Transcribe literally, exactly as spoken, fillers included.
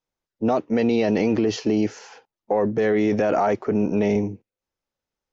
Not many an English leaf or berry that I couldn't name.